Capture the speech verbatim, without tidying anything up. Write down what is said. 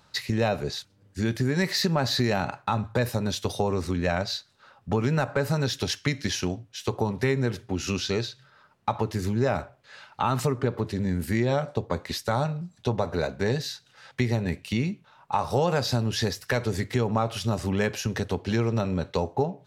χιλιάδες. Διότι δεν έχει σημασία αν πέθανε στο χώρο δουλειάς, μπορεί να πέθανε στο σπίτι σου, στο κοντέινερ που ζούσες, από τη δουλειά. Άνθρωποι από την Ινδία, το Πακιστάν, το Μπαγκλαντές πήγαν εκεί, αγόρασαν ουσιαστικά το δικαίωμά τους να δουλέψουν και το πλήρωναν με τόκο